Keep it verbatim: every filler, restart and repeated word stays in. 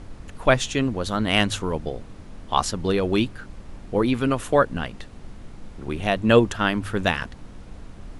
question was unanswerable, possibly a week or even a fortnight. We had no time for that.